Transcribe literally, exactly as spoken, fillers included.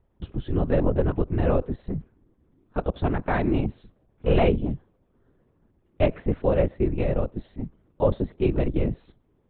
που συνοδεύονταν από την ερώτηση «Θα το ξανακάνεις?» λέγε. Έξι φορές η ίδια ερώτηση, όσες και οι βεριές.